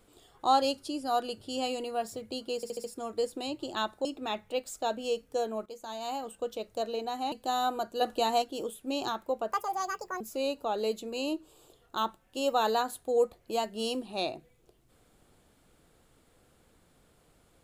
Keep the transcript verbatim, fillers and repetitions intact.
और एक चीज़ और लिखी है यूनिवर्सिटी के इस नोटिस में कि आपको नीट मैट्रिक्स का भी एक नोटिस आया है, उसको चेक कर लेना है। का मतलब क्या है कि उसमें आपको पता चल जाएगा कि कौन से कॉलेज में आपके वाला स्पोर्ट या गेम है।